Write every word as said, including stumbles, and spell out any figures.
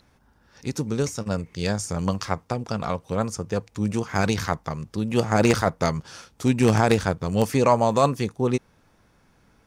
Itu beliau senantiasa mengkhatamkan Al-Quran setiap tujuh hari khatam, tujuh hari khatam, tujuh hari khatam. Wa fi Ramadan fi kulli